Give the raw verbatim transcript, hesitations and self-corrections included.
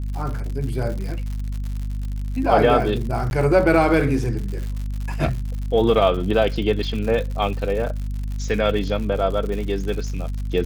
Ankara'da güzel bir yer. Bir daha geldiğinde Ankara'da beraber gezelim derim. Olur abi. Bir dahaki gelişimde Ankara'ya seni arayacağım. Beraber beni gezdirirsin abi. Gez